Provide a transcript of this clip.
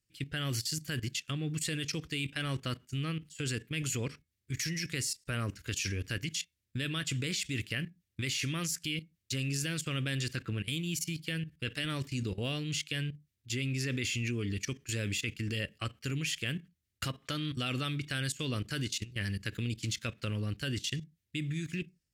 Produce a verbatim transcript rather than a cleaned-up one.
ki penaltıcısı Tadić ama bu sene çok da iyi penaltı attığından söz etmek zor. Üçüncü kez penaltı kaçırıyor Tadić ve maç beş bir iken ve Szymański Cengiz'den sonra bence takımın en iyisiyken ve penaltıyı da o almışken, Cengiz'e beşinci golde çok güzel bir şekilde attırmışken, kaptanlardan bir tanesi olan Tadić'in, yani takımın ikinci kaptanı olan Tadić'in bir büyüklük